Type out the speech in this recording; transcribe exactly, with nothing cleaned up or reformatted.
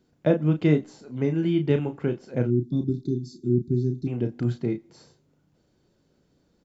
advocates, mainly Democrats and Republicans representing the two states.